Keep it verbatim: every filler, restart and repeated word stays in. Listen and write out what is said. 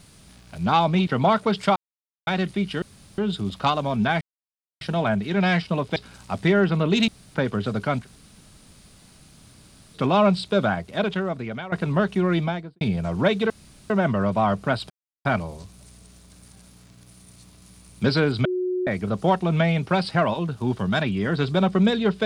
And now meet Marquis Charles Features, whose column on national and international affairs appears in the leading papers of the country. Mister Lawrence Spivak, editor of the American Mercury magazine, a regular member of our press panel. Missus Megg of the Portland, Maine Press Herald, who for many years has been a familiar face